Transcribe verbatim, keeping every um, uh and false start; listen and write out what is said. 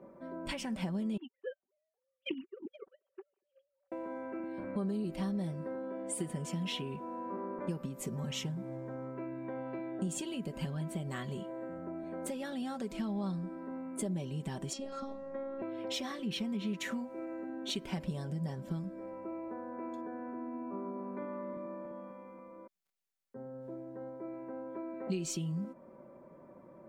踏上台湾那一刻，我们与他们似曾相识，又彼此陌生。你心里的台湾在哪里？在一零一的眺望，在美丽岛的邂逅，是阿里山的日出，是太平洋的暖风。旅行